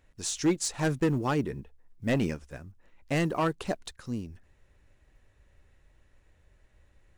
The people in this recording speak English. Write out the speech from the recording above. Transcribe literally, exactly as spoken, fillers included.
The streets have been widened, many of them, and are kept clean.